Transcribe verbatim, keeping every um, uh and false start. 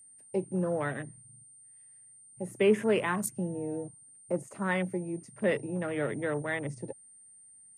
ignore. It's basically asking you, it's time for you to put, you know, your, your awareness to the